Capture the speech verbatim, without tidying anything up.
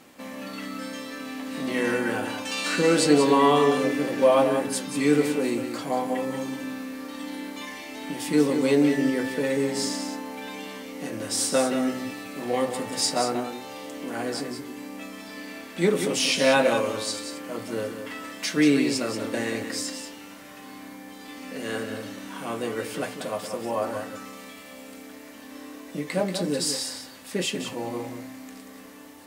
And you're uh, cruising along over the water. It's beautifully calm. You feel the wind in your face and the sun, the warmth of the sun rising. Beautiful shadows of the trees on the banks and how they reflect off the water. You come to this fishing hole,